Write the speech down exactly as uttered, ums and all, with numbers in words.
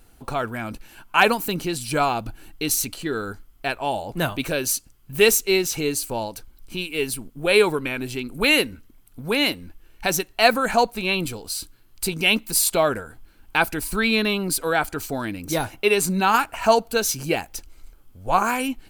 card round. I don't think his job is secure at all. No. Because this is his fault. He is way over managing. When, when has it ever helped the Angels to yank the starter after three innings or after four innings? Yeah. It has not helped us yet. Why